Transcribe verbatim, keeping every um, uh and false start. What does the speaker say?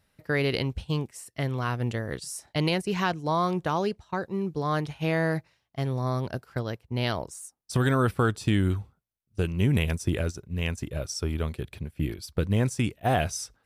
decorated in pinks and lavenders. And Nancy had long Dolly Parton blonde hair and long acrylic nails. So we're going to refer to the new Nancy as Nancy S. so you don't get confused. But Nancy S.